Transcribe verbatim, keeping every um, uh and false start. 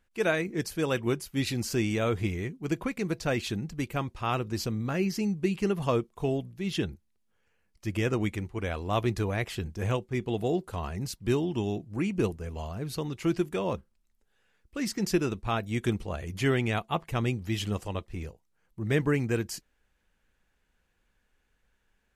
G'day, it's Phil Edwards, Vision C E O here, with a quick invitation to become part of this amazing beacon of hope called Vision. Together we can put our love into action to help people of all kinds build or rebuild their lives on the truth of God. Please consider the part you can play during our upcoming Visionathon appeal, remembering that it's